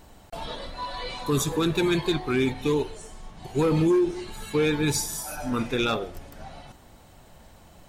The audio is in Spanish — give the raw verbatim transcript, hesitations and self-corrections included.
Consecuentemente, el proyecto fue muy fue desmantelado.